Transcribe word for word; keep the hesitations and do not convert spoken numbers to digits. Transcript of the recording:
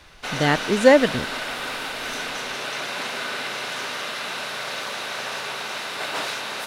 That is evident.